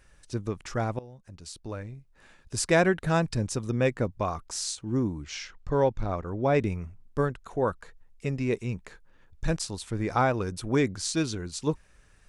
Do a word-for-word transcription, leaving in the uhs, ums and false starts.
of travel and display, the scattered contents of the makeup box, rouge, pearl powder, whiting, burnt cork, India ink, pencils for the eyelids, wigs, scissors, look